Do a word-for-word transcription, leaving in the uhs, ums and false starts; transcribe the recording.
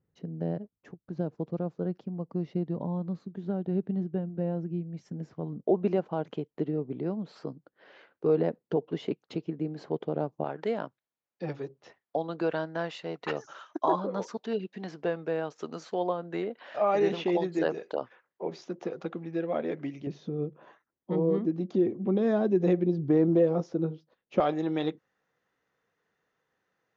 İçinde çok güzel fotoğraflara kim bakıyor şey diyor, "A, nasıl güzel." diyor, "Hepiniz bembeyaz giyinmişsiniz." falan. O bile fark ettiriyor biliyor musun? Böyle toplu şek çekildiğimiz fotoğraf vardı ya, Evet. onu görenler şey diyor, "A, O nasıl diyor hepiniz bembeyazsınız." falan diye. Aynen Dedim şeyde dedi, konsept o. ofiste ta takım lideri var ya Bilge Su, Hı o hı. dedi ki, "Bu ne ya?" dedi, "Hepiniz bembeyazsınız." Charlie'nin melek